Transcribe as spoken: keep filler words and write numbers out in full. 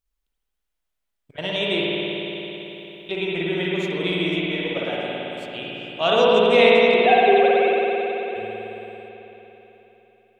मैंने नहीं देखी, लेकिन फिर भी मेरे को स्टोरी बेसिक मेरे को पता थी उसकी, और वो खुद भी आई थी